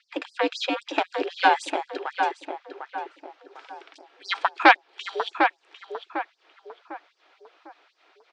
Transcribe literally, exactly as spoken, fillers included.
The friction can be fastened.